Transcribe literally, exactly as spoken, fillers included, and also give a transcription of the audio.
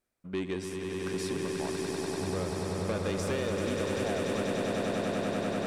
biggest consumer market. Right. But they said we don't have money.